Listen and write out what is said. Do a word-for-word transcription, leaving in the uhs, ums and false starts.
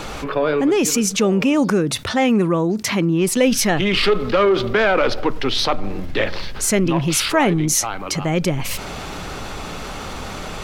And this is John Gielgud playing the role ten years later. He should those bearers put to sudden death, sending his friends to their death.